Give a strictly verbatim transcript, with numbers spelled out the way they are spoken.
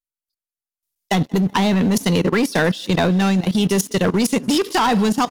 that I haven't missed any of the research, you know, knowing that he just did a recent deep dive was helpful.